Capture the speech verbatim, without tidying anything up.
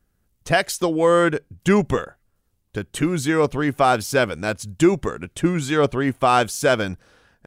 Text the word duper to two zero three five seven. That's duper to two zero three five seven.